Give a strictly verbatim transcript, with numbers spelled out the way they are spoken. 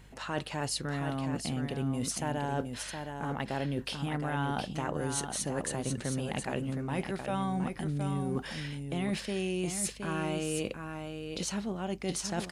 podcast room podcast and room getting new setup. Getting new setup. Um, I got a new camera. Um, got a new camera. That was so that exciting was for me. So I got a new microphone, a new, microphone, a new interface. interface. I, I just have a lot of good stuff